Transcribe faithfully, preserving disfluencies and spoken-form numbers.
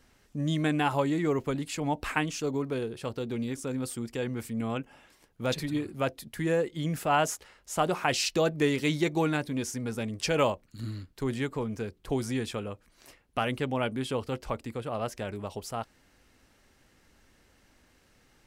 نیمه نهایی اروپا لیگ شما پنج تا گل به شاختار دونیتسک زدیم و صعود کردیم به فینال و توی و توی این فصل صد و هشتاد دقیقه یه گل نتونستیم بزنیم. چرا؟ ام. توجیه کنته توضیحش حالا برای اینکه مربی شاختار تاکتیکاشو عوض کرده و خب سخت